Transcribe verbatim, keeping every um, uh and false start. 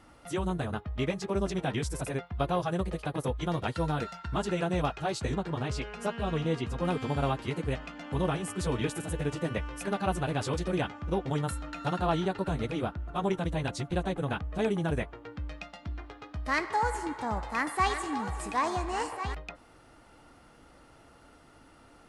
強なんだよな。リベンジポルノじみた流出させる。バカを跳ねのけてきたこそ今の代表がある。マジでいらねえわ。大してうまくもないし、サッカーのイメージ損なう友柄は消えてくれ。この ライン スクショを流出させてる時点で少なからず慣れが生じとるやんと思います。田中はいいやっこ感えぐいわ。パモリタみたいなチンピラタイプのが頼りになるで。関東人と関西人の違いやね。